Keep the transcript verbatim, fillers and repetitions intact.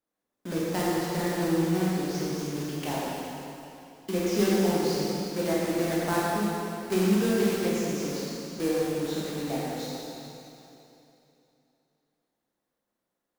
Me está mostrando un mundo sin significado. Lección once de la primera parte del libro de ejercicios de un curso de milagros.